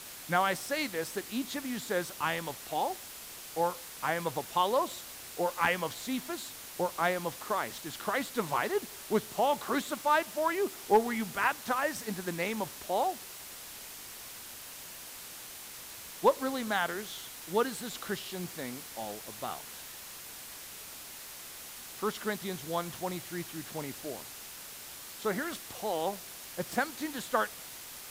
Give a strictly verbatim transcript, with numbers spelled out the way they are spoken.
Now I say this, that each of you says, I am of Paul, or I am of Apollos, or I am of Cephas, or I am of Christ. Is Christ divided? Was Paul crucified for you? Or were you baptized into the name of Paul? What really matters? What is this Christian thing all about? First Corinthians one, twenty-three through twenty-four. So here's Paul attempting to start